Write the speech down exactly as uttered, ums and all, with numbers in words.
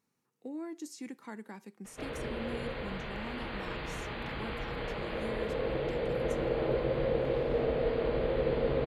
or just due to cartographic mistakes that were made when drawing up maps that weren't counted till years or decades later.